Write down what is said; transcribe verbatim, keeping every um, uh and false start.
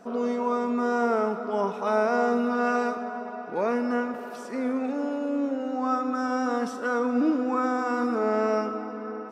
وما طحاها ونفس